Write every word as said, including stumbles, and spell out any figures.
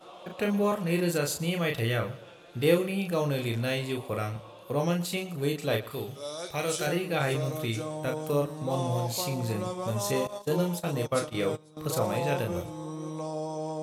September नैरोजा स्नि मायथाइयाव, देवनि गावनो लिरनाय जिउखौरां र'मान्सिं विथ लाइफखौ भारतारि गाहाय मन्त्रि डॉ मनमोहन सिंहजों मोनसे जोनोम साननि पार्टियाव फोसावनाय जादोंमोन।